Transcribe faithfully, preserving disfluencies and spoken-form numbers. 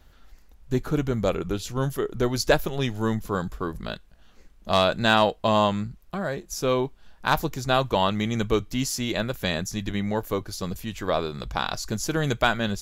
they could have been better. There's room for, there was definitely room for improvement. Uh, now, um, all right, so Affleck is now gone, meaning that both D C and the fans need to be more focused on the future rather than the past. Considering that Batman is